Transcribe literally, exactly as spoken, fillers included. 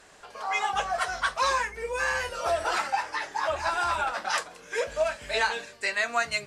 ¡Mira! ¡Ay, mi vuelo! Mira, tenemos a Ñengo